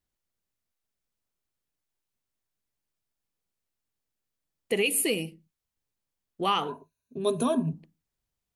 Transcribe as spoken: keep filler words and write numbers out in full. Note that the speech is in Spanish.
Trece. ¡Wow! Un montón.